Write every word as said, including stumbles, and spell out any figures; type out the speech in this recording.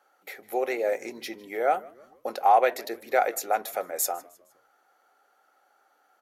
wurde er Ingenieur und arbeitete wieder als Landvermesser.